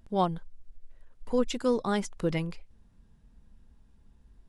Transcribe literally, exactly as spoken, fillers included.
one. Portugal iced pudding.